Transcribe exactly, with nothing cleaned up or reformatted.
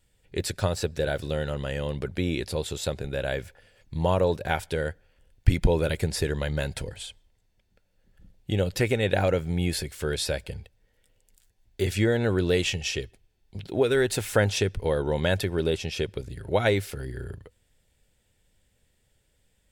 it's a concept that I've learned on my own, but B, it's also something that I've modeled after people that I consider my mentors. You know, taking it out of music for a second. If you're in a relationship, whether it's a friendship or a romantic relationship with your wife or your